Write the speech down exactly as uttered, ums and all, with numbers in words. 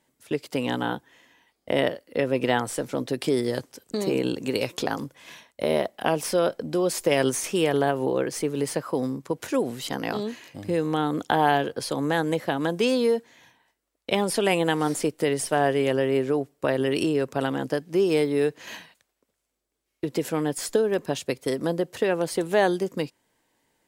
flyktingarna eh, över gränsen från Turkiet mm. till Grekland. Eh, alltså då ställs hela vår civilisation på prov, känner jag. Mm. Mm. Hur man är som människa. Men det är ju än så länge när man sitter i Sverige eller i Europa eller i E U-parlamentet, det är ju utifrån ett större perspektiv. Men det prövas ju väldigt mycket